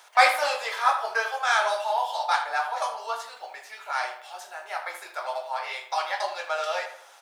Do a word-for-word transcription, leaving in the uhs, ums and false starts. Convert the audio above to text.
ไปสืบสิครับผมเดินเข้ามารปภก็ขอบัตรไปแล้วเขาก็ต้องรู้ว่าชื่อผมเป็นชื่อใครเพราะฉะนั้นเนี่ยไปสืบจากรปภเองตอนนี้เอาเงินมาเลย